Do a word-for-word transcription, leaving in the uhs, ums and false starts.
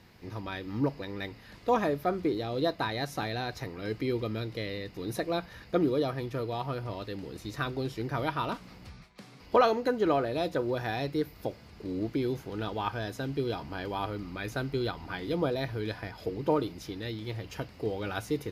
同埋五六零零都係分別有一大一細啦，情侶錶咁樣嘅款式啦。咁如果有興趣嘅話，可以去我哋門市參觀選購一下啦。好啦，咁跟住落嚟咧就會係一啲復古錶款啦，話佢係新錶又唔係，話佢唔係新錶又唔係，因為咧佢哋係好多年前咧已經係出過㗎啦。Cities